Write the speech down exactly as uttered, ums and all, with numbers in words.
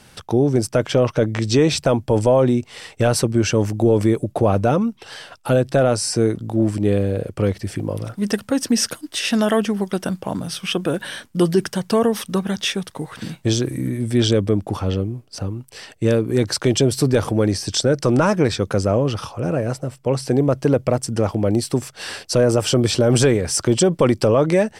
więc ta książka gdzieś tam powoli, ja sobie już ją w głowie układam, ale teraz y, głównie projekty filmowe. Witek, powiedz mi, skąd ci się narodził w ogóle ten pomysł, żeby do dyktatorów dobrać się od kuchni? Wiesz, wiesz że ja byłem kucharzem sam. Ja, jak skończyłem studia humanistyczne, to nagle się okazało, że cholera jasna, w Polsce nie ma tyle pracy dla humanistów, co ja zawsze myślałem, że jest. Skończyłem politologię